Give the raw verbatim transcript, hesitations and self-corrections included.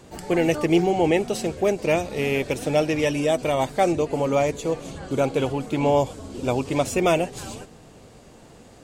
Bueno, en este mismo momento se encuentra eh, personal de vialidad trabajando, como lo ha hecho durante los últimos, las últimas semanas,